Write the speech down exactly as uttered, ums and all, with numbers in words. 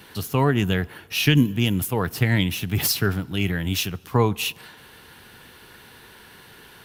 authority there shouldn't be an authoritarian. He should be a servant leader, and he should approach